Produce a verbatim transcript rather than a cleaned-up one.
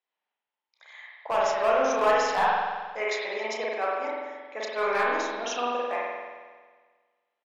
Qualsevol usuari sap, per experiència pròpia, que els programes no són per fe.